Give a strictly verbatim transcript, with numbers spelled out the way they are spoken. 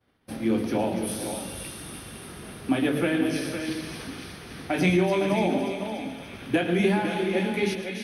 your jobs. My dear friends, I think you all know that we have the education